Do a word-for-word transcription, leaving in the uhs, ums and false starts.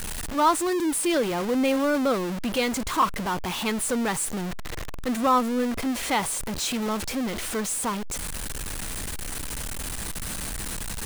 Rosalind and Celia, when they were alone, began to talk about the handsome wrestler, and Rosalind confessed that she loved him at first sight.